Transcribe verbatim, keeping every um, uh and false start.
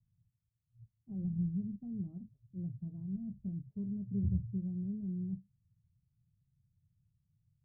A les regions del nord, la sabana es transforma progressivament en una selva.